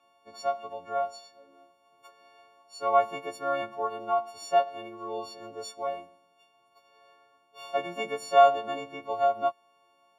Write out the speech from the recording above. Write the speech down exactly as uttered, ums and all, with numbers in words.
acceptable dress. So I think it's very important not to set any rules in this way. I do think it's sad that many people have not